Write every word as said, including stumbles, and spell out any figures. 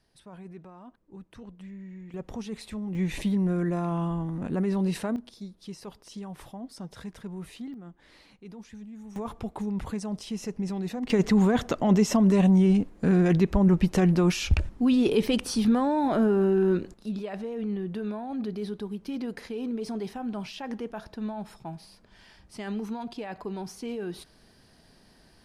Soirée débat autour de la projection du film La, La Maison des Femmes qui, qui est sorti en France, un très très beau film. Et donc je suis venue vous voir pour que vous me présentiez cette Maison des Femmes qui a été ouverte en décembre dernier. Euh, elle dépend de l'hôpital d'Auch. Oui, effectivement, euh, il y avait une demande des autorités de créer une Maison des Femmes dans chaque département en France. C'est un mouvement qui a commencé... Euh,